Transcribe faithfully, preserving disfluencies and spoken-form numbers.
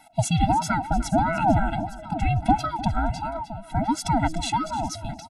As he pulls off once more in running, the dream continued to haunt him, for he still had the shoes on his feet.